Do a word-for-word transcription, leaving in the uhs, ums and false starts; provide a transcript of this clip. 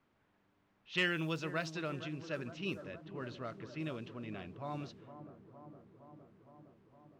Sharon was arrested on June seventeenth at Tortoise Rock Casino in twenty-nine Palms.